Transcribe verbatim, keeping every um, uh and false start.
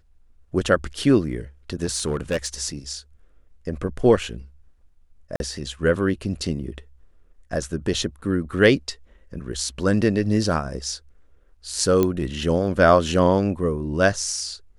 which are peculiar to this sort of ecstasies, in proportion as his reverie continued. As the bishop grew great and resplendent in his eyes, so did Jean Valjean grow less